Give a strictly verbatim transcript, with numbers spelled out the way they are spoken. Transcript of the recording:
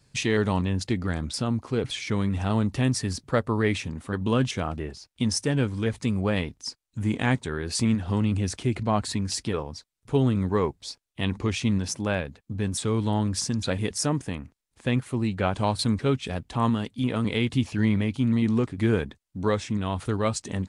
shared on Instagram some clips showing how intense his preparation for Bloodshot is. Instead of lifting weights, the actor is seen honing his kickboxing skills, pulling ropes, and pushing the sled. "Been so long since I hit something. Thankfully got awesome coach at Tama Young eighty-three making me look good, brushing off the rust and